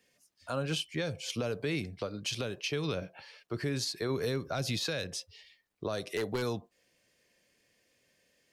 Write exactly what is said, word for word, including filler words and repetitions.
And I just, yeah, just let it be. Like, just let it chill there. Because, it, it, as you said, like, it will